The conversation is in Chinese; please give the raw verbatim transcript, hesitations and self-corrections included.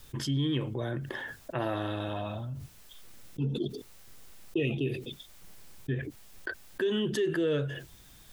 基因有关，呃，对对对，跟这个